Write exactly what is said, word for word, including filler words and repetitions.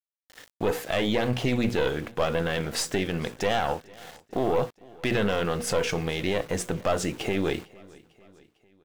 with a young Kiwi dude by the name of Stephen McDowell, or better known on social media as the Buzzy Kiwi.